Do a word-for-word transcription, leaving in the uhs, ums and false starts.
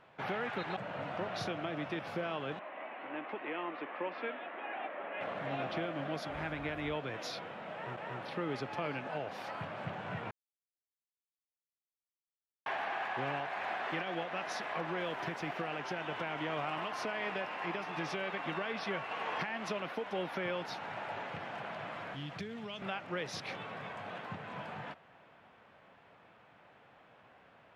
Very good. Broxham maybe did foul him and then put the arms across him. And the German wasn't having any of it and, and threw his opponent off. Well, you know what, that's a real pity for Alexander Baumjohann. I'm not saying that he doesn't deserve it. You raise your hands on a football field, you do run that risk.